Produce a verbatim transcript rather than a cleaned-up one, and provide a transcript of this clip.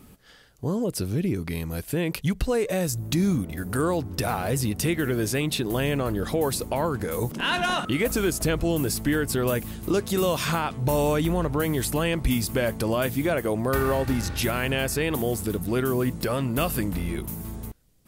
Well, it's a video game, I think. You play as Dude. Your girl dies, you take her to this ancient land on your horse, Argo. Argo! You get to this temple and the spirits are like, look, you little hot boy, you want to bring your slam piece back to life, you gotta go murder all these giant-ass animals that have literally done nothing to you.